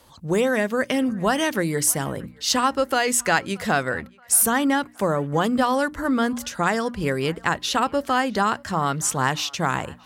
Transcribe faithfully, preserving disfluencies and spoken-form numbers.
Wherever and whatever you're selling, Shopify's got you covered. Sign up for a one dollar per month trial period at shopify.com slash try.